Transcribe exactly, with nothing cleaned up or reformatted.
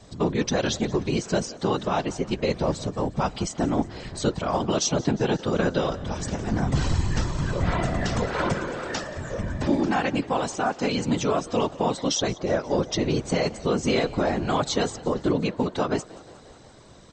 Zbog jučerašnjeg ubistva sto dvadeset pet osoba u Pakistanu, sutra oblačno, temperatura do dva stepena. U narednih pola sata između ostalog poslušajte očevice eksplozije koja je noćas po drugi put ove